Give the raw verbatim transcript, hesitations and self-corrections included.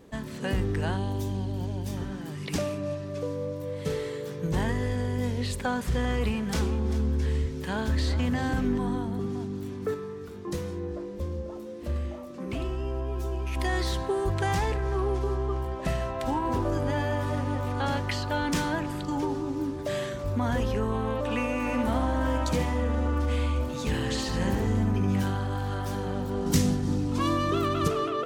Nesta serina tašinama νύχτες που περνούν που δεν θα ξαναρθούν μαγιό κλίμα και για σένα.